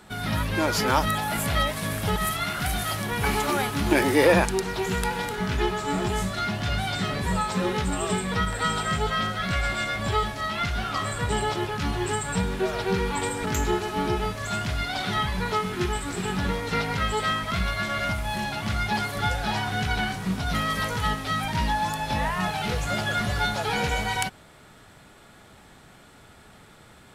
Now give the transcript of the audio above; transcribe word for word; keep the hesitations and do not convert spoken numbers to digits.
No, it's not. Yeah.